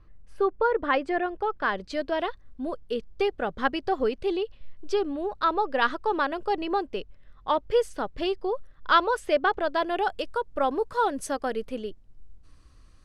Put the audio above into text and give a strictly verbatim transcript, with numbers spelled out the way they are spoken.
ସୁପରଭାଇଜରଙ୍କ କାର୍ଯ୍ୟ ଦ୍ୱାରା ମୁଁ ଏତେ ପ୍ରଭାବିତ ହୋଇଥିଲି ଯେ ମୁଁ ଆମ ଗ୍ରାହକମାନଙ୍କ ନିମନ୍ତେ ଅଫିସ୍ ସଫେଇକୁ ଆମ ସେବା ପ୍ରଦାନର ଏକ ପ୍ରମୁଖ ଅଂଶ କରିଥିଲି।